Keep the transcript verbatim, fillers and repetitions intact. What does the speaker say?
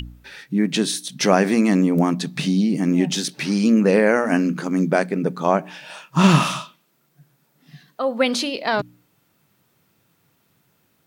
You're just driving and you want to pee and you're just peeing there and coming back in the car. Ah. Oh, when she... Uh